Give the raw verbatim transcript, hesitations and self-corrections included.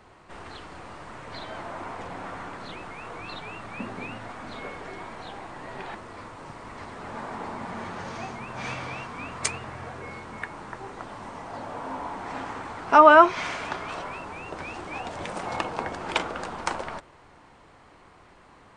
Oh well.